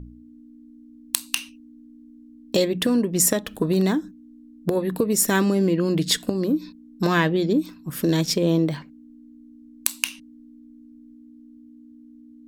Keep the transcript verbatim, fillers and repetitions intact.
ebitundu bisatu ku bina bw'obikubisaamu emirundi kikumi mu abiri ofuna kyenda.